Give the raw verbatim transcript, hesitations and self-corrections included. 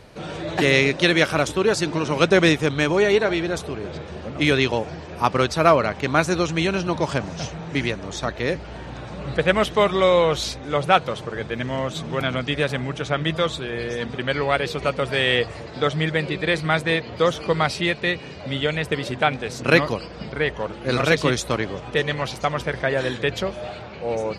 que quiere viajar a Asturias, incluso gente que me dice, me voy a ir a vivir a Asturias. Y yo digo, aprovechar ahora, que más de dos millones no cogemos viviendo, o sea que... Empecemos por los, los datos, porque tenemos buenas noticias en muchos ámbitos. Eh, en primer lugar, esos datos de dos mil veintitrés, más de dos coma siete millones de visitantes. Récord. ¿No? Récord. El no récord sé si histórico. Tenemos, estamos cerca ya del techo o